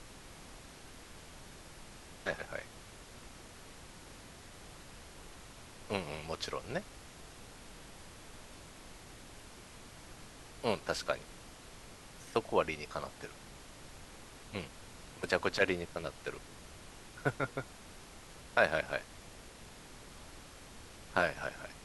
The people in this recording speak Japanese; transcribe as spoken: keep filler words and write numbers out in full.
はいはいはい。うんうん、もちろんね。うん、確かに。そこは理にかなってる。うん。むちゃくちゃ理にかなってる。はいはいはい。はいはいはい。